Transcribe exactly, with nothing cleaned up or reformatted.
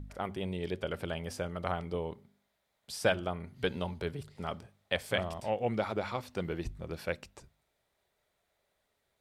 antingen nyligt eller för länge sedan, men det har ändå sällan be- någon bevittnad effekt. Ja, och om det hade haft en bevittnad effekt